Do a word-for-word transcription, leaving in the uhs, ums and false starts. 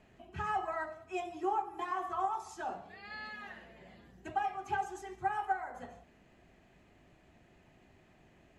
Power in your mouth also. The Bible tells us in Proverbs,